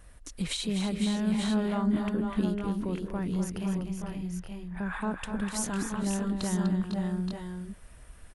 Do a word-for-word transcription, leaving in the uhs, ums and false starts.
If she had known how long it would be before the brightness came, her heart would have sunk low down, down, down.